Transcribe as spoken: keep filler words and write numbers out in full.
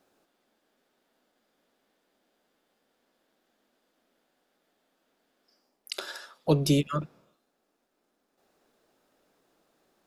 Oddio.